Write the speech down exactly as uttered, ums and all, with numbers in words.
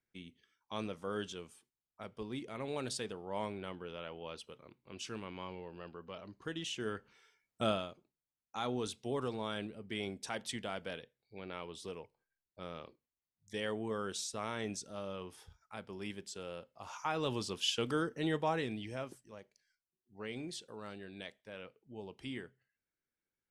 on the verge of, I believe, I don't want to say the wrong number that I was, but I'm, I'm sure my mom will remember, but I'm pretty sure uh, I was borderline of being type two diabetic when I was little. Uh, there were signs of, I believe it's a, a high levels of sugar in your body, and you have like rings around your neck that will appear.